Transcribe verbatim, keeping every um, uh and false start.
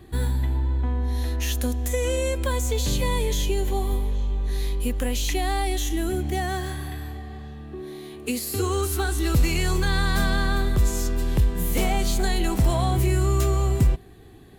что ты посещаешь его и прощаешь, любя. Иисус возлюбил нас вечной любовью.